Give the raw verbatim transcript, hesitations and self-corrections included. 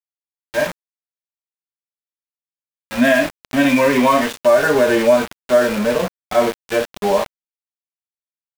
Okay? And then, depending where you want your spider, whether you want it to start in the middle, I would suggest you walk